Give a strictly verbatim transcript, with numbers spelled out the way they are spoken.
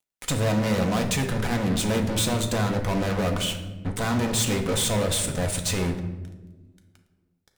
After their meal, my two companions laid themselves down upon their rugs, and found in sleep a solace for their fatigue.